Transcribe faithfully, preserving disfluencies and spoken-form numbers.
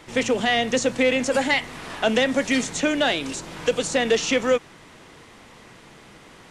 Official hand disappeared into the hat and then produced two names that would send a shiver of